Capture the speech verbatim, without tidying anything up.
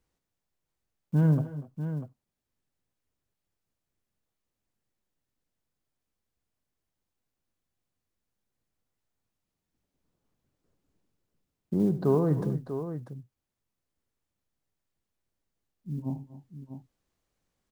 Hum, hum. Que doido, doido. Não, não.